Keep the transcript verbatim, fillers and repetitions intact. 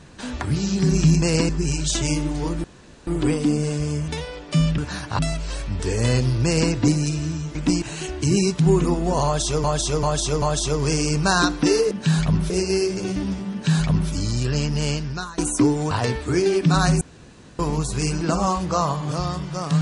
Really, maybe she would rain. Then maybe it would wash, wash, wash, wash away my pain. I'm feeling, I'm feeling in my soul. I pray my souls will long gone, long gone.